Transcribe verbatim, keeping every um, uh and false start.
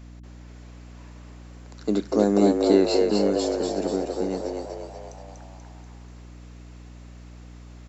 Рекламе Икея, все думают, что с другой планеты.